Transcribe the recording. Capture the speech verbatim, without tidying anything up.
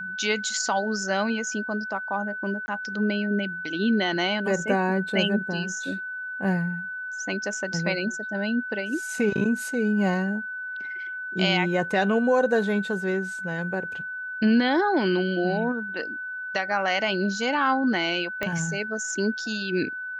dia de solzão e assim, quando tu acorda, quando tá tudo meio neblina, né? Eu não sei se tu Verdade, é sente isso. verdade. É, Sente essa é diferença verdade. também por aí? Sim, sim, é. É, E até no humor da gente, às vezes, né, Bárbara? não, no É, humor da da galera em geral, né? Eu é, percebo assim que